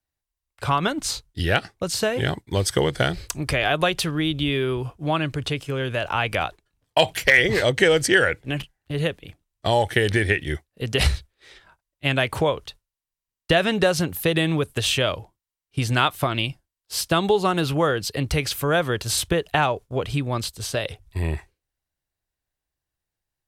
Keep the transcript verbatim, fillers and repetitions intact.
comments? Yeah. Let's say? Yeah, let's go with that. Okay, I'd like to read you one in particular that I got. Okay, okay, let's hear it. And it, it hit me. Oh, okay, it did hit you. It did. And I quote, Devin doesn't fit in with the show. He's not funny, stumbles on his words, and takes forever to spit out what he wants to say. Mm.